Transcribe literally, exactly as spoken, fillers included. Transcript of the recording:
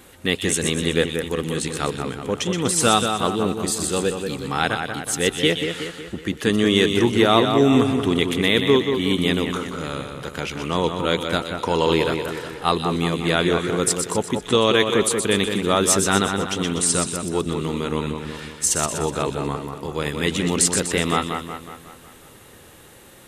neke zanimljive world music albume. Počinjemo sa albumom koji se zove I Mara i Cvetje. U pitanju je drugi album Dunje Knebl i njenog, da kažemo, novog projekta Kololira. Album je objavio Hrvatski Kopito Records pre nekih dvadeset dana. Počinjemo sa uvodnom numerom sa ovog albuma. Ovo je međimurska tema.